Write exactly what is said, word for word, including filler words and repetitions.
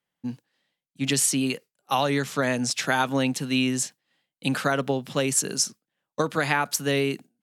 you just see all your friends traveling to these incredible places. Or perhaps they